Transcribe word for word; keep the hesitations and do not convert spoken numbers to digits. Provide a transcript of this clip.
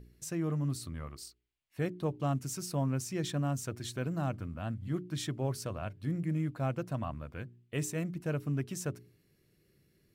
piyasa yorumunu sunuyoruz. Fed toplantısı sonrası yaşanan satışların ardından yurt dışı borsalar dün günü yukarıda tamamladı. S and P tarafındaki satış